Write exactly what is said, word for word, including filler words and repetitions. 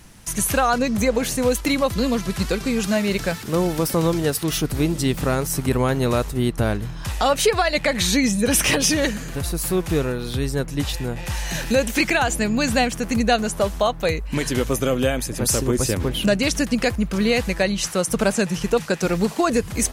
Страны, где больше всего стримов, ну и, может быть, не только Южная Америка. Ну, в основном меня слушают в Индии, Франции, Германии, Латвии, Италии. А вообще, Валя, как жизнь? Расскажи. Да все супер, жизнь отлично. Ну, это прекрасно. Мы знаем, что ты недавно стал папой. Мы тебя поздравляем с этим спасибо, событием. Надеюсь, что это никак не повлияет на количество стопроцентных хитов, которые выходят из